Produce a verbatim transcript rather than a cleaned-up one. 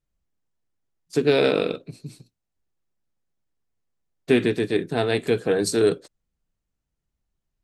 这个，对对对对，他那个可能是